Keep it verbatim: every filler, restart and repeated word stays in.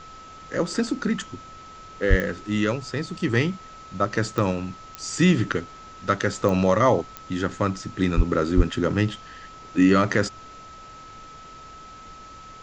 É o senso crítico. É, e é um senso que vem da questão cívica, da questão moral, que já foi uma disciplina no Brasil antigamente, e é uma questão